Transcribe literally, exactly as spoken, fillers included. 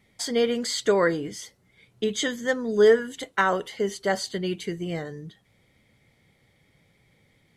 Fascinating stories, each of them lived out his destiny to the end.